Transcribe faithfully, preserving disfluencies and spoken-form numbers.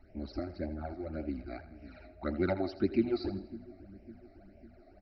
nos han llamado a la vida. Cuando éramos pequeños